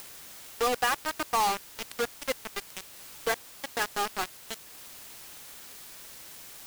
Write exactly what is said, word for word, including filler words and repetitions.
Roll back on the ball and repeat it.